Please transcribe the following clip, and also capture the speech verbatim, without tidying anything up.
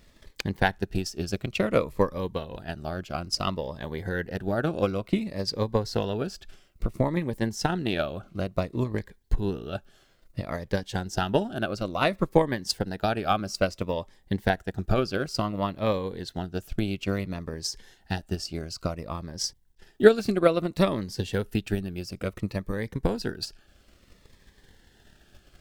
In fact, the piece is a concerto for oboe and large ensemble, and we heard Eduardo Oloki as oboe soloist, performing with Insomnio, led by Ulrich Pohl. They are a Dutch ensemble, and that was a live performance from the Gaudi Amas Festival. In fact, the composer, Song-Won Oh, is one of the three jury members at this year's Gaudi Amas. You're listening to Relevant Tones, a show featuring the music of contemporary composers.